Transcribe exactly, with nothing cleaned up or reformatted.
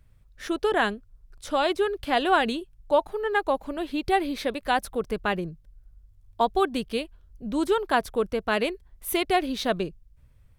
সুতরাং, ছয়জন খেলোয়াড়ই কখনও না কখনও হিটার হিসাবে কাজ করতে পারেন, অপরদিকে দুজন কাজ করতে পারেন সেটার হিসাবে।